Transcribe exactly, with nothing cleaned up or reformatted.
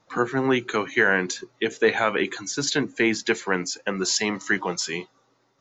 perfectly coherent if they have a consistent phase difference and the same frequency.